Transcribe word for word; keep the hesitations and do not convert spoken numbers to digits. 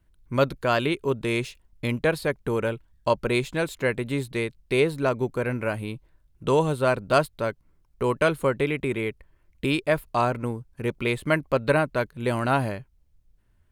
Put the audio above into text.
ਮੱਧਕਾਲੀ ਉਦੇਸ਼ ਇੰਟਰਸੈਕਟੋਰਲ operational strategies ਦੇ ਤੇਜ਼ ਲਾਗੂਕਰਨ ਰਾਹੀਂ ਦੋ ਹਜ਼ਾਰ ਦਸ ਤੱਕ total fertility rate T F R ਨੂੰ ਰਿਪਲੇਸਮੈਂਟ ਪੱਧਰਾਂ ਤੱਕ ਲਿਆਉਣਾ ਹੈ।